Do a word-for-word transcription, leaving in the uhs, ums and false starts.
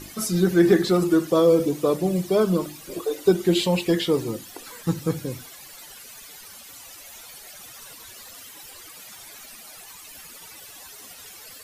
si j'ai fait quelque chose de pas, de pas bon ou pas, mais peut-être que je change quelque chose. Ouais.